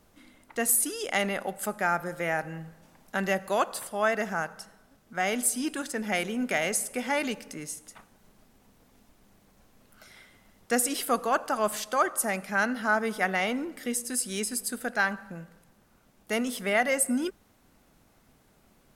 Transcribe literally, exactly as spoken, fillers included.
dass sie eine Opfergabe werden, an der Gott Freude hat, weil sie durch den Heiligen Geist geheiligt ist. Dass ich vor Gott darauf stolz sein kann, habe ich allein Christus Jesus zu verdanken, denn ich werde es nie